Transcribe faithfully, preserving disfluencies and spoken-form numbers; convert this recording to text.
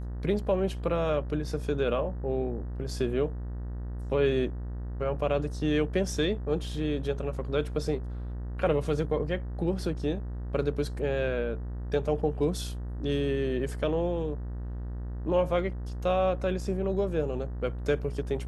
principalmente pra Polícia Federal ou Polícia Civil, foi, foi uma parada que eu pensei antes de, de entrar na faculdade, tipo assim, cara, eu vou fazer qualquer curso aqui para depois é, tentar um concurso e, e ficar no, numa vaga que tá, tá ali servindo o governo, né? Até porque tem, tipo,